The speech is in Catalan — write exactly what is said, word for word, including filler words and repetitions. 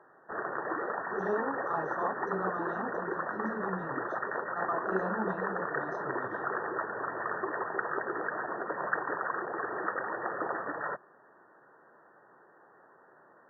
Poseu-ho al foc i remeneu entre quinze i vint minuts, a partir del moment en què comenci a bullir.